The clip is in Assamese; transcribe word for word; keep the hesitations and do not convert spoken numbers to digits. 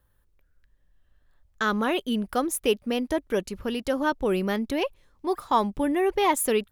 আমাৰ ইনকম ষ্টেটমেণ্টত প্ৰতিফলিত হোৱা পৰিমাণটোৱে মোক সম্পূৰ্ণৰূপে আচৰিত